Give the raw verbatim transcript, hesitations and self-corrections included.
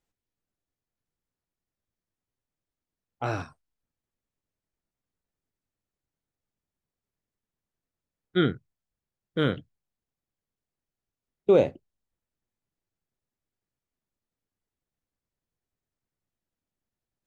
啊，嗯嗯，对，